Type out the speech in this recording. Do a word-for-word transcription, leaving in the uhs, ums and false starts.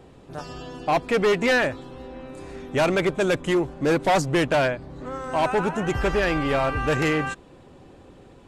आपके बेटियां हैं यार, मैं कितने लकी हूँ, मेरे पास बेटा है। आपको कितनी दिक्कतें आएंगी यार, दहेज